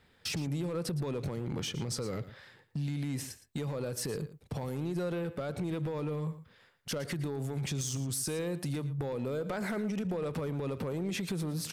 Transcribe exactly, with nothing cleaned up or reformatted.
میدی یه حالت بالا پایین باشه. مثلا لیلیث یه حالت پایینی داره بعد میره بالا، ترک دوم که زوسه دیگه بالاه، بعد همینجوری بالا پایین بالا پایین میشه که